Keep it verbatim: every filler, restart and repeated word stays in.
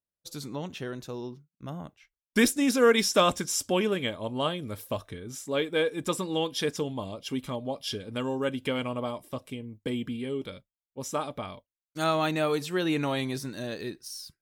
doesn't launch here until March. Disney's already started spoiling it online, the fuckers. Like, it doesn't launch here till March, we can't watch it, and they're already going on about fucking Baby Yoda. What's that about? Oh, I know, it's really annoying, isn't it? It's